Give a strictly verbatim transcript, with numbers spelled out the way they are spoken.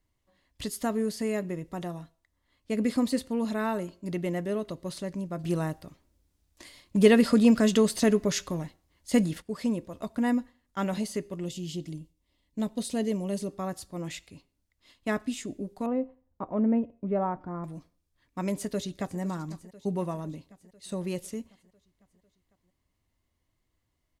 Představuju si, jak by vypadala. Jak bychom si spolu hráli, kdyby nebylo to poslední babí léto. K dědovi chodím každou středu po škole. Sedí v kuchyni pod oknem a nohy si podloží židlí. Naposledy mu lezl palec z ponožky. Já píšu úkoly a on mi udělá kávu. Mamince to říkat nemám, hubovala by. Jsou věci,